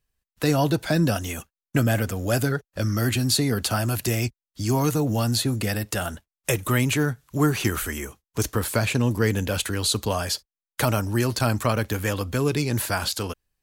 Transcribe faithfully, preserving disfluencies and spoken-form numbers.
They all depend on you. No matter the weather, emergency, or time of day, you're the ones who get it done. At Grainger, we're here for you with professional-grade industrial supplies. Count on real-time product availability and fast delivery.